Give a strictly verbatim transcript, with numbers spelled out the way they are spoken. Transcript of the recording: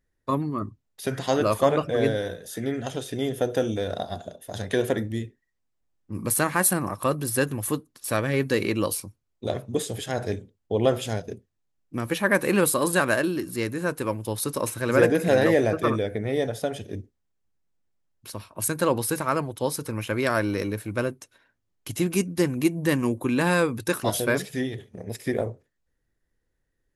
طبعا. بس انت حاطط الارقام فرق ضخمه جدا. آه، سنين، عشر سنين، فانت اللي فعشان كده فرق كبير. بس انا حاسس ان العقارات بالذات المفروض سعرها يبدا يقل اصلا. لا بص، مفيش حاجه هتقل، والله مفيش حاجه هتقل. ما فيش حاجه هتقل، بس قصدي على الاقل زيادتها تبقى متوسطه. اصل خلي بالك زيادتها لو هي اللي بصيت هتقل، على، لكن هي نفسها مش هتقل. صح، اصل انت لو بصيت على متوسط المشاريع اللي اللي في البلد كتير جدا جدا وكلها بتخلص، عشان الناس فاهم. كتير، الناس كتير قوي.